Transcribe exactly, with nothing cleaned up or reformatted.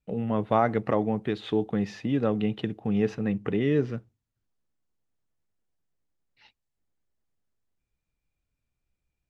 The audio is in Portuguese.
uma vaga para alguma pessoa conhecida, alguém que ele conheça na empresa.